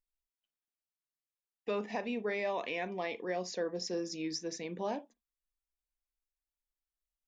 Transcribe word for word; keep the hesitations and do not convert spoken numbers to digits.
Both heavy rail and light rail services use the same plat.